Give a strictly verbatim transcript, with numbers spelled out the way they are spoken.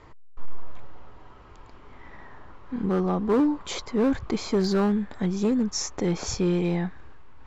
балабол четвертый сезон одиннадцатая серия